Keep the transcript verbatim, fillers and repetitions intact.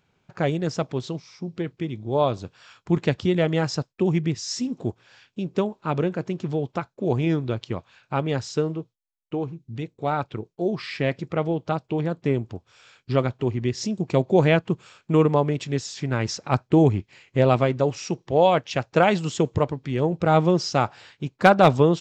cair nessa posição super perigosa, porque aqui ele ameaça a torre B cinco, então a branca tem que voltar correndo aqui, ó, ameaçando torre B quatro, ou cheque para voltar a torre a tempo. Joga a torre B cinco, que é o correto. Normalmente nesses finais a torre ela vai dar o suporte atrás do seu próprio peão para avançar, e cada avanço